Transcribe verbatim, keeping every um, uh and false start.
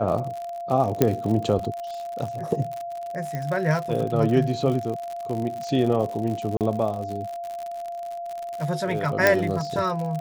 Ah, ah, ok, è cominciato. Eh sì, eh sì, è sbagliato. Eh, no, io di solito comi- sì, no, comincio con la base. La facciamo i Eh, va bene, capelli, no, sì. facciamo.